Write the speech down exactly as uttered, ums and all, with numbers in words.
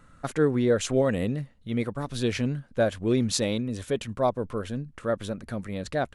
After we are sworn in, you make a proposition that William Sain is a fit and proper person to represent the company as captain.